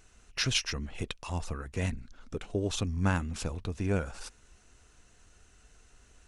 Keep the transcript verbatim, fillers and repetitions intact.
Tristram hit Arthur again, that horse and man fell to the earth.